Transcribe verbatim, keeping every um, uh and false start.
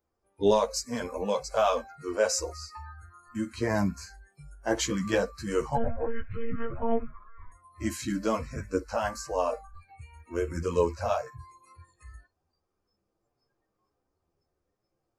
locks in or locks out the vessels. You can't actually get to your home or your dream home if you don't hit the time slot with, with the low tide.